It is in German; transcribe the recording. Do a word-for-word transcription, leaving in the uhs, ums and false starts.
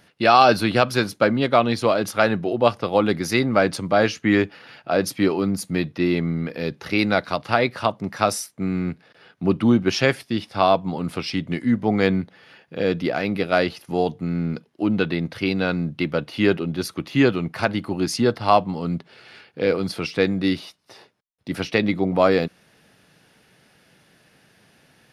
Ja, also ich habe es jetzt bei mir gar nicht so als reine Beobachterrolle gesehen, weil zum Beispiel, als wir uns mit dem äh, Trainer-Karteikartenkasten-Modul beschäftigt haben und verschiedene Übungen, äh, die eingereicht wurden, unter den Trainern debattiert und diskutiert und kategorisiert haben und äh, uns verständigt, die Verständigung war ja